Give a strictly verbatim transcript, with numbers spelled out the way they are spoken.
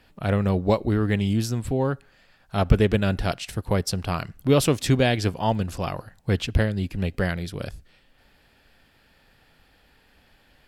I don't know what we were going to use them for, uh, but they've been untouched for quite some time. We also have two bags of almond flour, which apparently you can make brownies with.